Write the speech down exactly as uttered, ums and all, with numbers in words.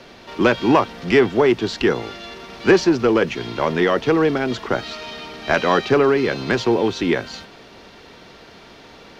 Let luck give way to skill. This is the legend on the Artilleryman's crest at Artillery and Missile O C S.